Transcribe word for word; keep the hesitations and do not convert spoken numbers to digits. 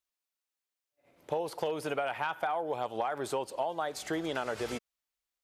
Polls close in about a half hour. We'll have live results all night streaming on our W